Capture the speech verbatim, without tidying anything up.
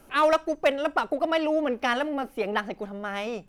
เอาแล้วกูเป็นแล้วปะกูก็ไม่รู้เหมือนกันแล้วมึงมาเสียงดังใส่กูทำไม